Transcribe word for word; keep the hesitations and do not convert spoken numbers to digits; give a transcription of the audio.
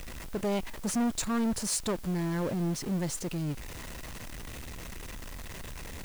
but there, there's no time to stop now and investigate.